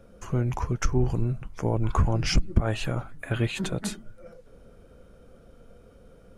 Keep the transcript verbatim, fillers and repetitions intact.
In frühen Kulturen wurden Kornspeicher errichtet.